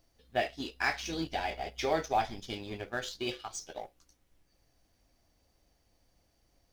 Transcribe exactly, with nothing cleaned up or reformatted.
that he actually died at George Washington University Hospital.